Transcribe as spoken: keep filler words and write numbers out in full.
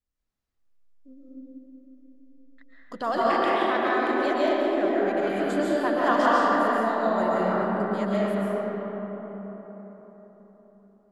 كنت هقول لك اكيد احنا عندنا كميات كبيره ولا حاجه، يعني مش لازم تعملي عشرة اساسا، هو يبقى كميات بسيطه.